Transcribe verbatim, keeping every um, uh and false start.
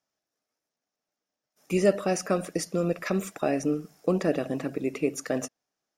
Dieser Preiskampf ist nur mit Kampfpreisen unter der Rentabilitätsgrenze.